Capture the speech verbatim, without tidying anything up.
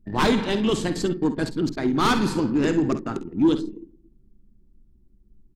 white Anglo Saxon Protestants का इमाम इस वक्त जो है वो बरतानिया यूएस